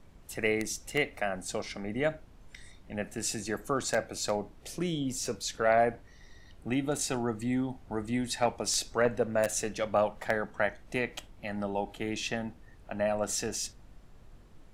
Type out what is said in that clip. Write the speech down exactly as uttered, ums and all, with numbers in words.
today's take on social media. And if this is your first episode, please subscribe. Leave us a review. Reviews help us spread the message about chiropractic and the location analysis